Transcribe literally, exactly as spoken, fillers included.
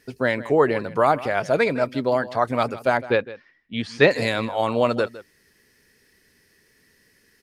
Fran Corey in the broadcast. I think enough people aren't talking about the fact that you sent him on one of the